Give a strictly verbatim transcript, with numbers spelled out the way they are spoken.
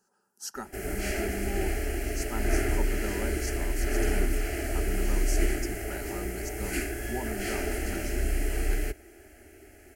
scrapping and doing more Spanish Copa del Rey style system of having the lowest seeded team play at home, and it's done one and done potentially.